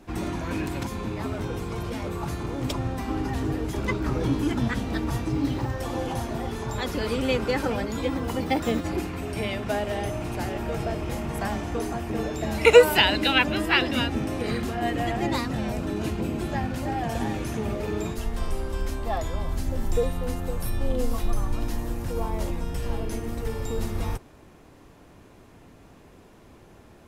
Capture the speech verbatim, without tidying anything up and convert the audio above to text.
Jadi lihat hawa ni dia Hebarat salko batu salko batu salko batu salko batu Hebarat itu nama ya yo this is the theme why